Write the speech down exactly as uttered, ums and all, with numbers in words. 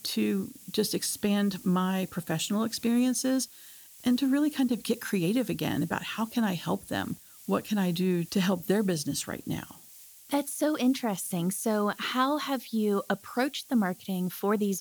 to just expand my professional experiences and to really kind of get creative again about how can I help them? What can I do to help their business right now? That's so interesting. So how have you approached the marketing for these